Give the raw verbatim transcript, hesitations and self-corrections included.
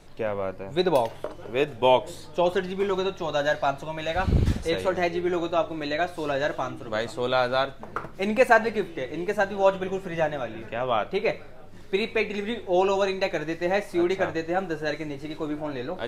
क्या बात है, विद बॉक्स विद बॉक्स। चौसठ जीबी लोगे तो चौदह हजार पाँच सौ का मिलेगा, एक सौ अठाईस जीबी लोगे तो आपको मिलेगा सोलह हजार पाँच सौ भाई, सोलह हजार। इनके साथ भी गिफ्ट है, इनके साथ भी वॉच बिल्कुल फ्री जाने वाली है। क्या बात, ठीक है। Pre paid delivery all over India कर देते हैं, सीओडी कर देते हैं हम, दस हजार के नीचे की कोई भी फोन ले लो